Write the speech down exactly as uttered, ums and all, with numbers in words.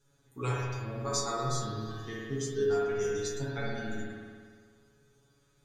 Las películas estaban basadas en los escritos de la periodista Carmen Rico.